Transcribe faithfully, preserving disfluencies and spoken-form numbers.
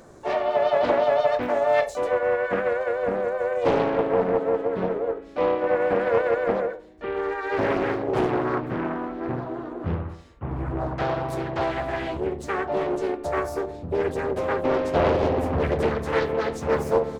You don't have much muscle.